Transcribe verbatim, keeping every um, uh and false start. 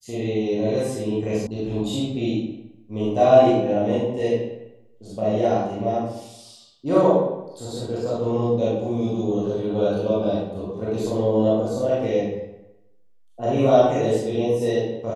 se i ragazzini crescono dei principi mentali veramente sbagliati, ma io sono sempre stato uno dal pugno duro, tra virgolette, lo ammetto, perché sono una persona che arriva anche da esperienze